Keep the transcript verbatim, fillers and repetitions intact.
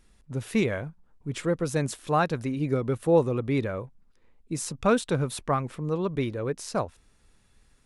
The fear, which represents flight of the ego before the libido, is supposed to have sprung from the libido itself.